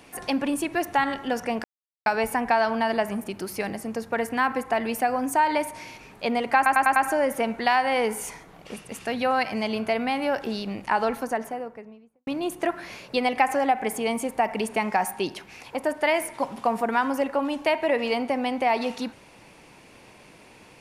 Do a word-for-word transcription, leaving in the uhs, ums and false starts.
En principio están los que encabezan cada una de las instituciones. Entonces, por SNAP está Luisa González. En el caso de Semplades, estoy yo en el intermedio y Adolfo Salcedo, que es mi viceministro, y en el caso de la presidencia está Cristian Castillo. Estas tres conformamos el comité, pero evidentemente hay equipos